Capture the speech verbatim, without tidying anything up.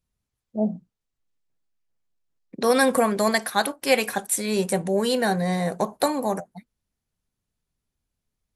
어. 너는 그럼 너네 가족끼리 같이 이제 모이면은 어떤 거를 해?